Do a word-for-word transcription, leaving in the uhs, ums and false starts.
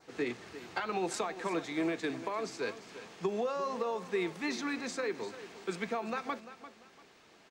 The Animal Psychology Unit in Barnstead, the world of the visually disabled has become that much...